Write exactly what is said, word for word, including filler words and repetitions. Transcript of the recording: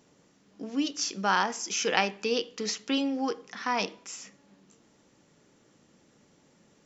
which bus should I take to Springwood Heights